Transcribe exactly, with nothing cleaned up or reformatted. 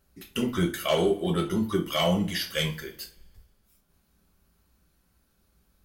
Dunkelgrau oder dunkelbraun gesprenkelt.